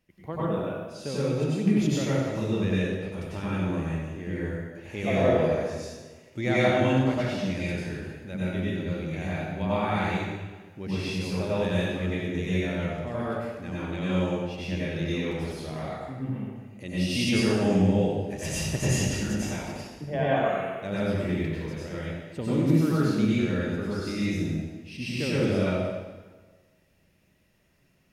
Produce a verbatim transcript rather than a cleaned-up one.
part of that. So, so let's reconstruct a little bit of a timeline here, Halo-wise. We got, we got one question answered that, that we didn't know we had. Why was she so hell-bent on getting the data out of the park? Now we know she had a deal with Rock. Mm-hmm. And, and she's her own mole, as it turns out. Yeah. That, that was a pretty good twist, right? So, so when we first meet her in the first season, she shows up